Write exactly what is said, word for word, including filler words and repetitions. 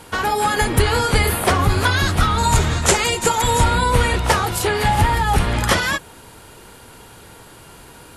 I don't wanna do this on my own. Can't go on without your love.